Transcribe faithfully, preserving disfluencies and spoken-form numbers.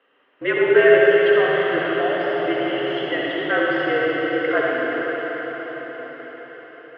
Mérouvert est situé en Île-de-France et bénéficie d'un climat océanique dégradé.